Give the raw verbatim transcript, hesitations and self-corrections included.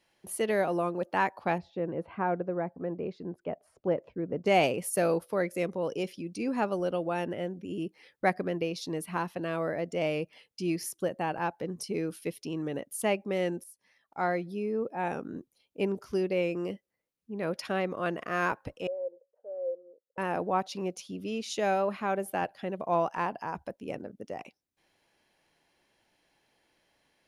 Consider along with that question is how do the recommendations get split through the day? So, for example, if you do have a little one and the recommendation is half an hour a day, do you split that up into fifteen minute segments? Are you um, including, you know, time on app and time uh, watching a T V show? How does that kind of all add up at the end of the day?